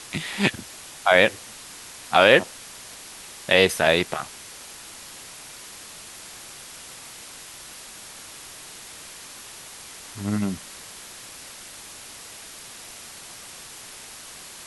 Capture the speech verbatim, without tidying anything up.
A ver, a ver. Esa, ahí, pa. Mm.